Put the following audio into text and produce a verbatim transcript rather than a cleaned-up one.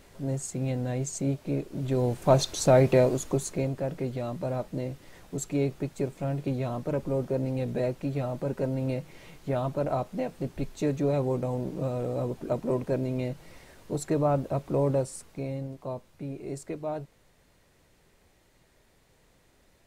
में C N आई सी की जो फर्स्ट साइट है उसको स्कैन करके यहाँ पर आपने उसकी एक पिक्चर फ्रंट की यहाँ पर अपलोड करनी है, बैक की यहाँ पर करनी है, यहाँ पर आपने अपनी पिक्चर जो है वो डाउन अपलोड करनी है। उसके बाद अपलोड अ स्कैन कॉपी। इसके बाद